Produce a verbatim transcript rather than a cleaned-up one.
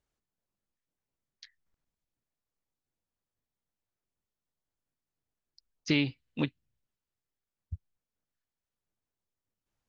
Sí, muy,